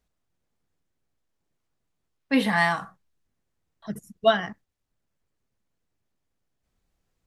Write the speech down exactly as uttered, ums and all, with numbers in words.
为啥呀？好奇怪。